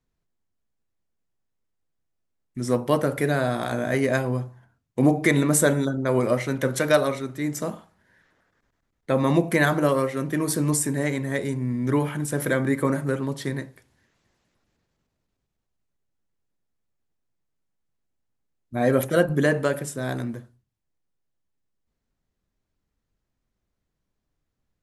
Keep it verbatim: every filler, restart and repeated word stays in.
نظبطها كده على اي قهوة. وممكن مثلا لو الارجنتين، انت بتشجع الارجنتين صح؟ طب ما ممكن اعمل لو الارجنتين وصل نص نهائي نهائي نروح نسافر امريكا ونحضر الماتش هناك. ما هيبقى في ثلاث بلاد بقى كاس العالم ده.